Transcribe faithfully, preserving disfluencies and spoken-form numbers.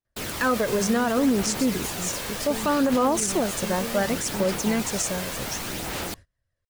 Albert was not only studious, but fond of all sorts of athletic sports and exercises.